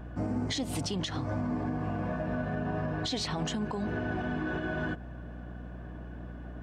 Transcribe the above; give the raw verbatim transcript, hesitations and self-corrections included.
是紫禁城，是长春宫。